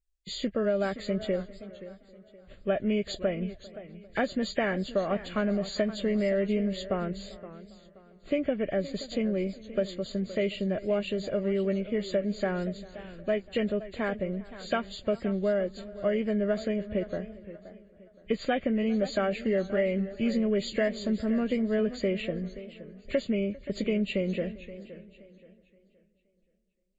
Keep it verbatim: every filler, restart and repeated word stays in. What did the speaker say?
Super relaxing too. Let me explain. A S M A stands for Autonomous Sensory Meridian Response. Think of it as this tingly, blissful sensation that washes over you when you hear certain sounds, like gentle tapping, soft-spoken words, or even the rustling of paper. It's like a mini massage for your brain, easing away stress and promoting relaxation. Trust me, it's a game changer.